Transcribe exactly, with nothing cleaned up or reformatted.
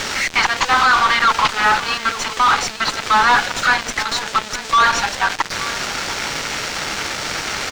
Esaten eguneroko beharri lotzeko ezinbestekoa da euskal integrazio politikoa izatea.